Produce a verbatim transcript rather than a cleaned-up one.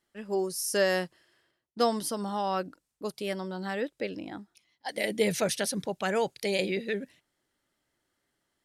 hos eh, de som har gått igenom den här utbildningen? Ja, det, det första som poppar upp, det är ju hur